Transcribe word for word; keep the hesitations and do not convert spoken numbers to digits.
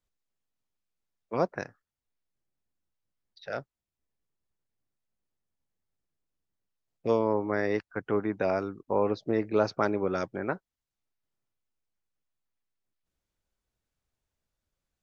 बहुत है। अच्छा, तो मैं एक कटोरी दाल और उसमें एक गिलास पानी बोला आपने ना?